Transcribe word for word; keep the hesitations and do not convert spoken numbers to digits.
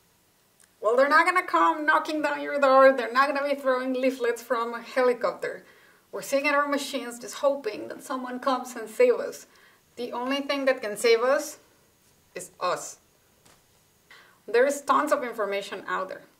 Well, they're not going to come knocking down your door. They're not going to be throwing leaflets from a helicopter. We're sitting at our machines just hoping that someone comes and save us. The only thing that can save us is us. There is tons of information out there.